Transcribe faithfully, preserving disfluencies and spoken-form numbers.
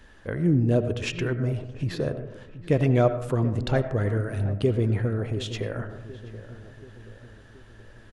"You never disturb me," he said, getting up from the typewriter and giving her his chair.